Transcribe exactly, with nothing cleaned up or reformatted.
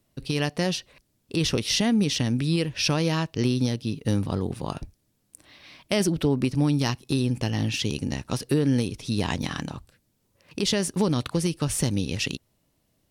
tökéletes, és hogy semmi sem bír saját lényegi önvalóval. Ez utóbbit mondják éntelenségnek, az önlét hiányának. És ez vonatkozik a személyes